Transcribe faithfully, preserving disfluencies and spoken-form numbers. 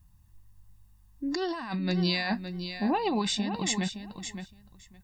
Dla mnie. Łaj, Łosien, uśmiech, uśmiech.